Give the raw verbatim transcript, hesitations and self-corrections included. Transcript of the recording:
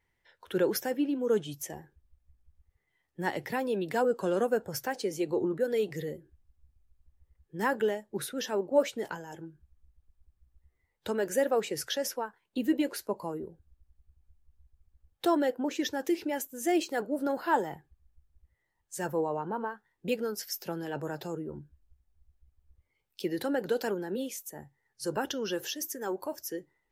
które ustawili mu rodzice. Na ekranie migały kolorowe postacie z jego ulubionej gry. Nagle usłyszał głośny alarm. Tomek zerwał się z krzesła i wybiegł z pokoju. Tomek, musisz natychmiast zejść na główną halę! Zawołała mama, biegnąc w stronę laboratorium. Kiedy Tomek dotarł na miejsce, zobaczył, że wszyscy naukowcy